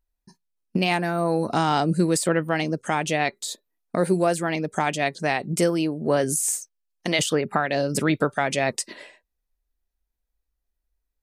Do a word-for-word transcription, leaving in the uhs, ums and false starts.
Nano, um, who was sort of running the project, or who was running the project that Dilly was initially a part of, the Reaper project,